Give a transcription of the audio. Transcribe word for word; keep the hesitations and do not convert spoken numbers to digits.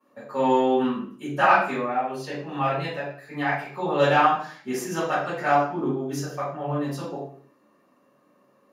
Jako i tak, jo, já prostě jako marně tak nějak jako hledám, jestli za takhle krátkou dobu by se fakt mohlo něco po